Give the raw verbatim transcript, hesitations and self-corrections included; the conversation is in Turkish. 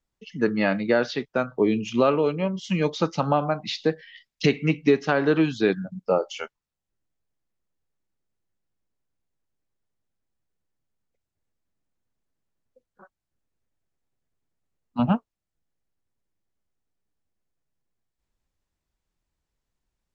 şekilde mi yani? Gerçekten oyuncularla oynuyor musun yoksa tamamen işte teknik detayları üzerine mi daha çok? Hı hı.